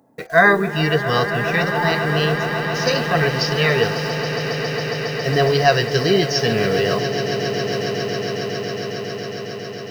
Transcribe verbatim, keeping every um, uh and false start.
are reviewed as well to ensure the plant remains safe under the scenarios. And then we have a deleted scenario.